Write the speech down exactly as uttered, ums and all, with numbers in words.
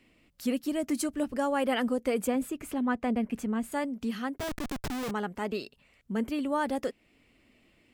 Kira-kira tujuh puluh pegawai dan anggota Agensi Keselamatan dan Kecemasan dihantar ke Tokyo malam tadi. Menteri Luar Datuk